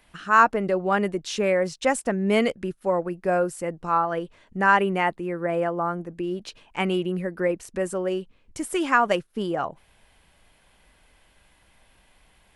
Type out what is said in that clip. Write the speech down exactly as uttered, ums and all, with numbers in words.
"Hop into one of the chairs just a minute before we go," said Polly, nodding at the array along the beach and eating her grapes busily, "to see how they feel."